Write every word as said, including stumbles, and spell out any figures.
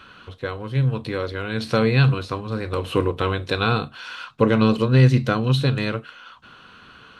Nos quedamos sin motivación en esta vida, no estamos haciendo absolutamente nada, porque nosotros necesitamos tener